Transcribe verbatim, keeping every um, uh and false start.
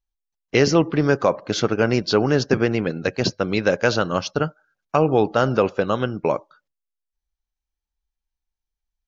És el primer cop que s'organitza un esdeveniment d'aquesta mida a casa nostra al voltant del fenomen blog.